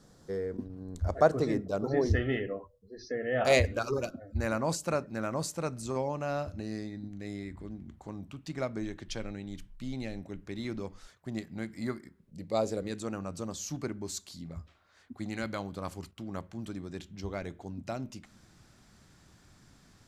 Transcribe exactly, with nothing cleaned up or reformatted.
Ehm, a Eh, parte che così, da così noi sei vero, così sei reale. eh, da- allora, Eh, nella nostra, nella nostra zona, nei- nei- con, con tutti i club che c'erano in Irpinia in quel periodo, quindi noi- io di base la mia zona è una zona super boschiva, quindi noi abbiamo avuto la fortuna appunto di poter giocare con tanti